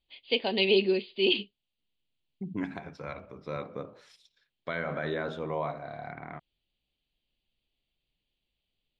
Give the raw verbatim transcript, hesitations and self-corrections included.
secondo i miei gusti. Eh, certo, certo. Poi vabbè, Jesolo è